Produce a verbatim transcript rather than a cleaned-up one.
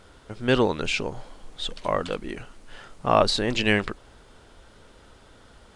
middle initial, so R W. Uh, so engineering.